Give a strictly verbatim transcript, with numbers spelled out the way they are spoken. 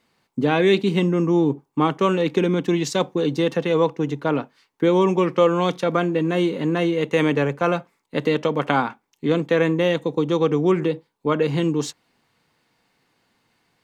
Jaweki hendu ndu ma tolno e kilometre sappo e jeetati e waktuji kala. Pewol ngol tolno cabanɗe nayi e nayi e temedere kala ete toɓata. Yontere nde koko jogode wulde waɗa hendu